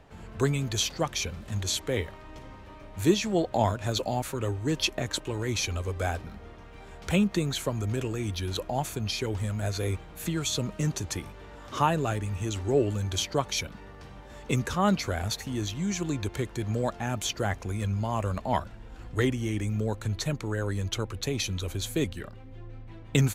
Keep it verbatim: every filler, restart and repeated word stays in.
bringing destruction and despair. Visual art has offered a rich exploration of Abaddon. Paintings from the Middle Ages often show him as a fearsome entity, highlighting his role in destruction. In contrast, he is usually depicted more abstractly in modern art, radiating more contemporary interpretations of his figure. In